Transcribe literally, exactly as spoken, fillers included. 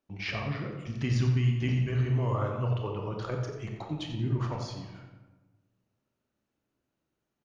Une charge, il désobéit délibérément à un ordre de retraite et continue l'offensive.